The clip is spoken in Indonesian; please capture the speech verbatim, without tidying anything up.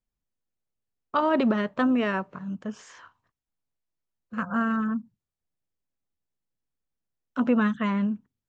Oh, di Batam ya, pantes. Heeh. Hobi makan.